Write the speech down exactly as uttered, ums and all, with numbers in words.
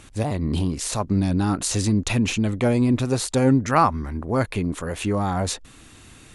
Then he suddenly announced his intention of going into the Stone Drum and working for a few hours.